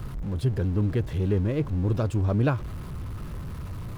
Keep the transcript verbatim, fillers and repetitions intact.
مجھے گندم کے تھیلے میں ایک مردہ چوہا ملا۔